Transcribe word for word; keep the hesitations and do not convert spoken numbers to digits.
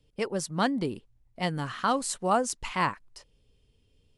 It was Monday, and the house was packed.